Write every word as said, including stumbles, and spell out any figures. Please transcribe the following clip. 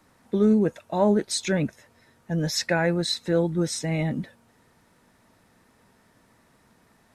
blew with all its strength, and the sky was filled with sand.